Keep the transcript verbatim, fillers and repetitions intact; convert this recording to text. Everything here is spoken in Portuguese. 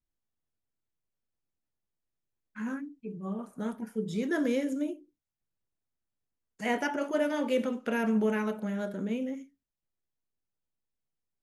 Ai, que bosta. Nossa, tá fodida mesmo, hein? Ela tá procurando alguém pra, pra morar lá com ela também, né?